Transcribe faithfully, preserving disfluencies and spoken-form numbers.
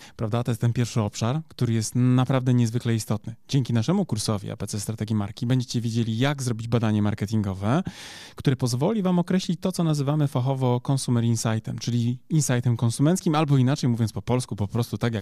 prawda? To jest ten pierwszy obszar, który jest naprawdę niezwykle istotny. Dzięki naszemu kursowi A P C Strategii Marki będziecie wiedzieli, jak zrobić badanie marketingowe, które pozwoli wam określić to, co nazywamy fachowo consumer insightem, czyli insightem konsumenckim, albo inaczej mówiąc po polsku, po prostu tak jak